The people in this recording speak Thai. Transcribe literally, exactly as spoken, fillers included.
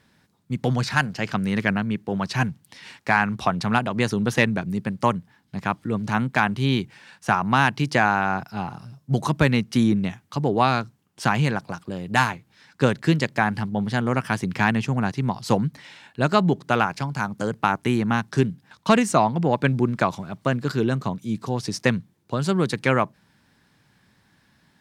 มีโปรโมชั่นใช้คำนี้แล้วกันนะมีโปรโมชั่นการผ่อนชำระดอกเบี้ย ศูนย์เปอร์เซ็นต์ แบบนี้เป็นต้นนะครับรวมทั้งการที่สามารถที่จะบุกเข้าไปในจีนเนี่ยเขาบอกว่าสาเหตุหลักๆเลยได้เกิดขึ้นจากการทำโปรโมชั่นลดราคาสินค้าในช่วงเวลาที่เหมาะสมแล้วก็บุกตลาดช่องทาง Third Party มากขึ้นข้อที่สองก็บอกว่าเป็นบุญเก่าของ Apple ก็คือเรื่องของ Ecosystem ผลสำรวจจาก Gallup